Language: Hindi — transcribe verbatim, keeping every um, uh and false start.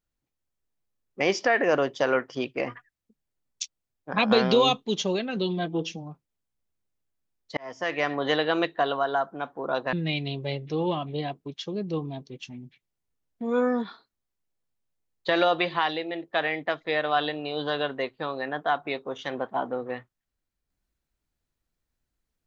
मैं स्टार्ट करूँ, चलो ठीक है। हाँ भाई, दो अम, आप पूछोगे ना, दो मैं पूछूंगा। अच्छा ऐसा क्या, मुझे लगा मैं कल वाला अपना पूरा कर। नहीं नहीं भाई, दो अभी आप पूछोगे, दो मैं पूछूंगा। हाँ, चलो अभी हाल ही में करंट अफेयर वाले न्यूज अगर देखे होंगे ना, तो आप ये क्वेश्चन बता दोगे।